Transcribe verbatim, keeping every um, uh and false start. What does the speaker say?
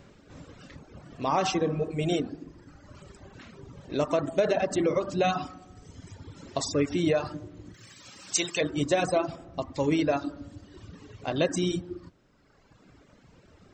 معاشر المؤمنين، لقد بدأت العطلة الصيفية، تلك الإجازة الطويلة التي